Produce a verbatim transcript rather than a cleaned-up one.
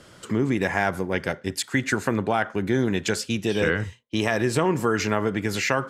movie to have like a it's Creature from the Black Lagoon. It just he did sure. it. He had his own version of it because the shark